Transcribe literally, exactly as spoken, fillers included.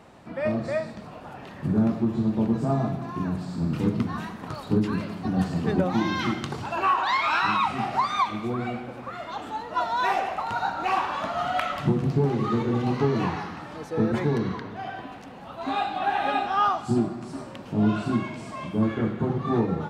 Dan kunci untuk bersama Dinas Menteri Seperti Dinas Menteri Botikul, jaga motor Botikul Six, oh six, jaga Botikul